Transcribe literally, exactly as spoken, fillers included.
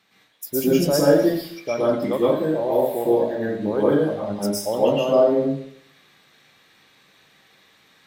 Zwischenzeitlich stand die Glocke auch vor einem Gebäude am Hans-Braun-Stadion.